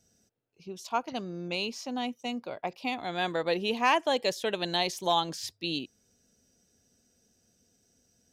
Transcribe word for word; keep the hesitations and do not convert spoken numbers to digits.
he was talking to Mason, I think, or I can't remember, but he had like a sort of a nice long speech.